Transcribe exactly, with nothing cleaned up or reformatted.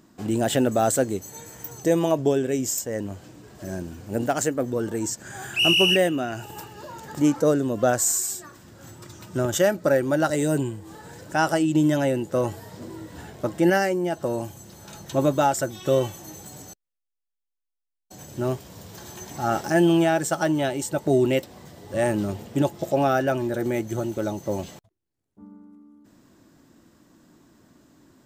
Hindi nga siya nabasag eh. Ito yung mga ball race. Ayan, oh. Ayan. Ganda kasi pag ball race. Ang problema, dito lumabas. No, syempre, malaki yun. Kakainin niya ngayon to. Pag kinain niya to, mababasag to. No? Uh, anong nangyari sa kanya is napunit. Ayan, no? Pinukpok ko nga lang, niremedyohan ko lang to.